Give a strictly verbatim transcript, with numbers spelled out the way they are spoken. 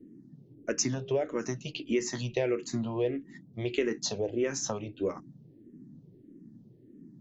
Atxilotuak batetik ihes egitea lortzen duen Mikel Etxeberria zauritua.